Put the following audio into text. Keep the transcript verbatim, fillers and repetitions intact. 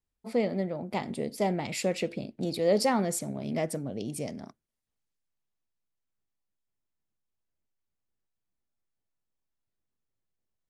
费的那种感觉在买奢侈品，你觉得这样的行为应该怎么理解呢？